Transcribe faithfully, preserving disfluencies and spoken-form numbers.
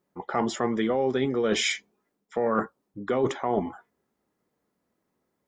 comes from the Old English for "goat home".